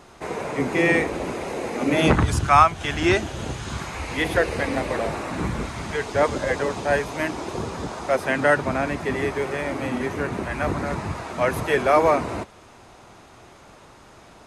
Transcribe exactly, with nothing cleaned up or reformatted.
क्योंकि हमें इस काम के लिए ये शर्ट पहनना पड़ा, क्योंकि डब एडवर्टाइजमेंट का स्टैंडर्ड बनाने के लिए जो है हमें ये शर्ट पहनना पड़ा। और इसके अलावा